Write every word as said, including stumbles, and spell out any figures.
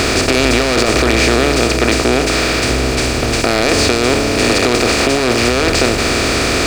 Name yours, I'm pretty sure. That's pretty cool. Alright, so let's go with the four verts and